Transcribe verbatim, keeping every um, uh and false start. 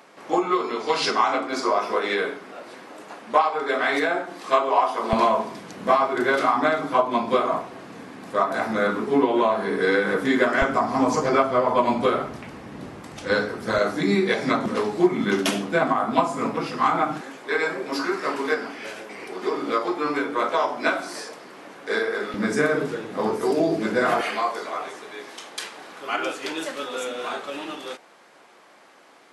كله انه يخش معانا بنسبه عشوائيات. بعض الجمعيات خدوا عشر مناطق، بعض رجال الاعمال خد منطقه. فاحنا بنقول والله في جمعيات بتاع محمد صبحي داخله واخده منطقه. ففي احنا كل المجتمع المصري نخش معانا، لان مشكلتنا كلنا ودول لابد ان يتمتعوا بنفس الميزان او الحقوق بتاع المناطق العاديه. بالنسبه لقانون